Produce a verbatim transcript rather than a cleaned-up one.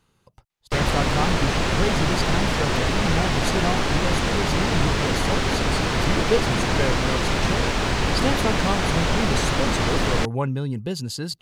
Stamps dot com gives you crazy discounts for up to eighty-nine percent off U S goods and U P S services to your business. Stamps dot com has been indispensable for over one million businesses.